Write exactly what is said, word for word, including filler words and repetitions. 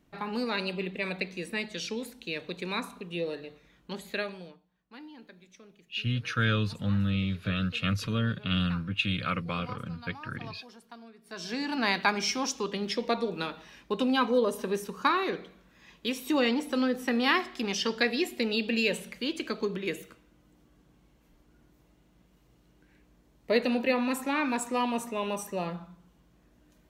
Помыла, они были прямо такие, знаете, жесткие, хоть и маску делали, но все равно. She trails only Van Chancellor and Richie Adubato in victories. Кожа становится жирная, там еще что-то, ничего подобного. Вот у меня волосы высыхают, и все, и они становятся мягкими, шелковистыми, и блеск. Видите, какой блеск? Поэтому прям масла, масла, масла, масла.